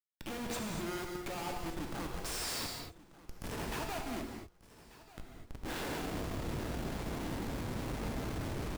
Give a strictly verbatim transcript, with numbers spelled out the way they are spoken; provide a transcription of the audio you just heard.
Don't you hear God with a purpose? How about you?